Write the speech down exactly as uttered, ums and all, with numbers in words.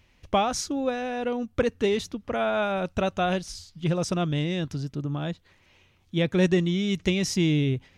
O espaço era um pretexto para tratar de relacionamentos e tudo mais. E a Claire Denis tem esse,